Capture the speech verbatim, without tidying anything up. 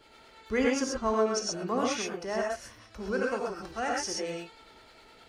brings a poem's emotional depth, political complexity,